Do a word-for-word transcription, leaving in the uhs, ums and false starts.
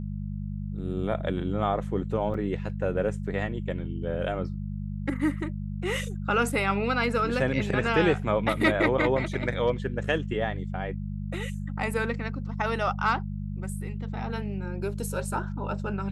لا، اللي انا اعرفه اللي طول عمري حتى درسته يعني كان ال- الامازون. خلاص، هي عموما عايزه اقول مش لك هن... مش ان انا هنختلف، ما هو ما ما هو هو مش ابن هو مش ابن خالتي يعني، فعادي. عايزه اقول لك ان انا كنت بحاول اوقعك، بس انت فعلا جاوبت السؤال صح، هو اطول نهر